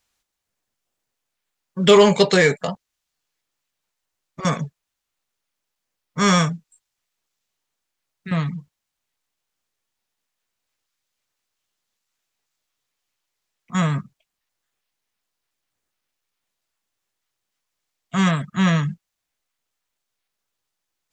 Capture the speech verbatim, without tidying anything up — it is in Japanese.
泥んこというか。うん、うん、うん、うん、うん、うん。